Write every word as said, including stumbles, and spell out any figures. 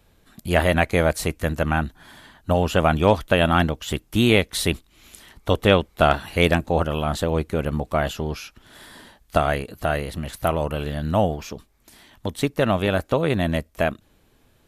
ja he näkevät sitten tämän nousevan johtajan ainoaksi tieksi toteuttaa heidän kohdallaan se oikeudenmukaisuus tai, tai esimerkiksi taloudellinen nousu. Mutta sitten on vielä toinen, että